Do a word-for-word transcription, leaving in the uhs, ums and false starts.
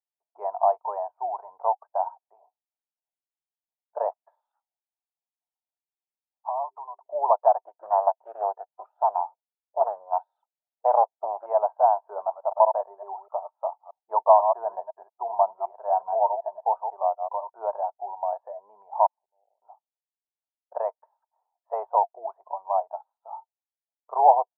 kaikkien aikojen suurin rock-tähti. Rex. Haltunut kuulakärkikynällä kirjoitettu sana, kuningas, erottuu vielä säänsyömättä paperiliuskassa, joka on työnnetty tummanvihreän muovisen postilaatikon pyöreäkulmaiseen nimihahmoon. Rex seisoo kuusikon laidassa. Ruohot